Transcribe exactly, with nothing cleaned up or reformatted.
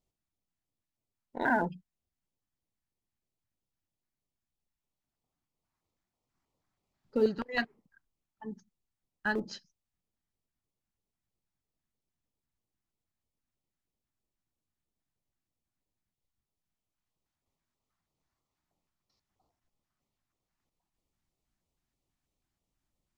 Ah, con i tuoi an- an-